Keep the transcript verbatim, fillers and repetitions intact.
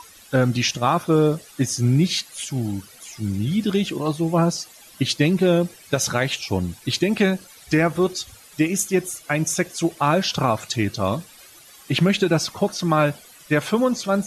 ähm, die Strafe ist nicht zu, zu niedrig oder sowas. Ich denke, das reicht schon. Ich denke, der wird, der ist jetzt ein Sexualstraftäter. Ich möchte das kurz mal, der fünfundzwanzig